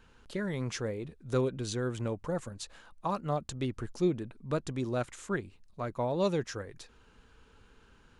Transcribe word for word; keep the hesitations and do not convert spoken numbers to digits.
Carrying trade, though it deserves no preference, ought not to be precluded, but to be left free, like all other trades.